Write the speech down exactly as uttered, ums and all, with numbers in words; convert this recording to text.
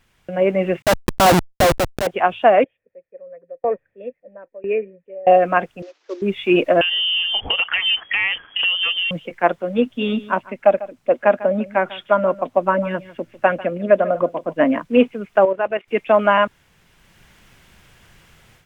na jednej ze stacji autostradzie A sześć, tutaj kierunek do Polski, na pojeździe marki Mitsubishi się kartoniki, a w tych kar- kartonikach szklane opakowania z substancją niewiadomego pochodzenia. Miejsce zostało zabezpieczone.